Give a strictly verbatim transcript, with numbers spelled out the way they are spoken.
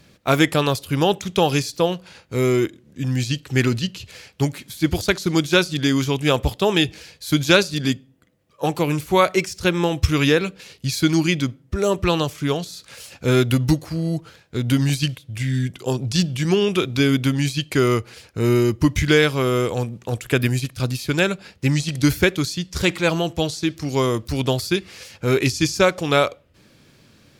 avec un instrument tout en restant euh, une musique mélodique. Donc c'est pour ça que ce mot jazz, il est aujourd'hui important, mais ce jazz, il est encore une fois extrêmement pluriel. Il se nourrit de plein plein d'influences, euh, de beaucoup de musique du, en, dite du monde, de, de musique euh, euh, populaire, euh, en, en tout cas des musiques traditionnelles, des musiques de fête aussi, très clairement pensées pour, euh, pour danser. Euh, et c'est ça qu'on a